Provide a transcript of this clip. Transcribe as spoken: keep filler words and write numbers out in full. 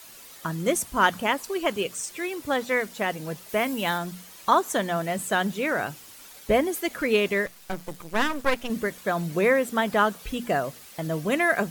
On this podcast, we had the extreme pleasure of chatting with Ben Young, also known as Sanjira. Ben is the creator of the groundbreaking brick film Where Is My Dog Pico, and the winner of